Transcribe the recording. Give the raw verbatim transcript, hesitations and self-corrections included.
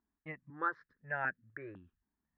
It must not be.